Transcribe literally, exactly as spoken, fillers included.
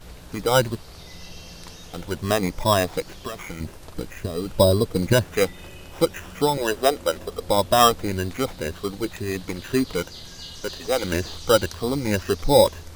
He died with and with many pious expressions that showed, by look and gesture, such strong resentment at the barbarity and injustice with which he had been treated, that his enemies spread a calumnious report